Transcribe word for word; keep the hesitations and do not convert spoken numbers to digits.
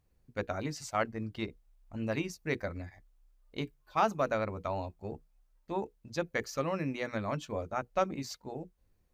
पैंतालीस से साठ दिन के अंदर ही स्प्रे करना है। एक खास बात अगर बताऊं आपको, तो जब पेक्सोलोन इंडिया में लॉन्च हुआ था तब इसको